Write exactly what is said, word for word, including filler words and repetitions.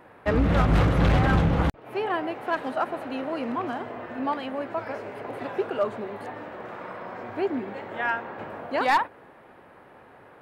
Vera en ik vragen ons af of we die rode mannen, die mannen in rode pakken, of we de piccolo's noemen. Ik weet niet. Ja. Ja? Ja?